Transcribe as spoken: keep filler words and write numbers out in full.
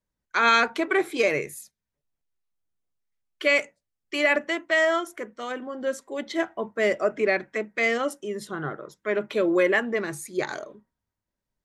Uh, ¿Qué prefieres? ¿Que tirarte pedos que todo el mundo escuche o, pe o tirarte pedos insonoros, pero que huelan demasiado?